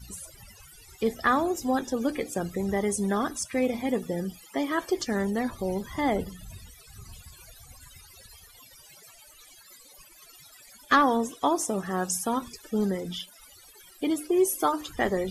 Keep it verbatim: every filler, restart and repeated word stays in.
If owls want to look at something that is not straight ahead of them, they have to turn their whole head. Owls also have soft plumage. It is these soft feathers